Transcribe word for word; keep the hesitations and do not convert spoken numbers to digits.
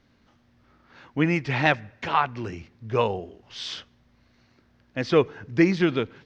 We need to have godly goals. And so these are the,